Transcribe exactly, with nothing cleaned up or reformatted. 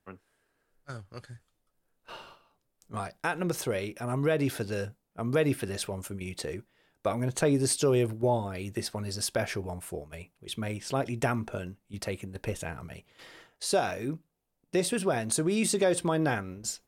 Oh, okay. Right, at number three, and I'm ready for the I'm ready for this one from you two, but I'm going to tell you the story of why this one is a special one for me, which may slightly dampen you taking the piss out of me. So, this was when, so we used to go to my nan's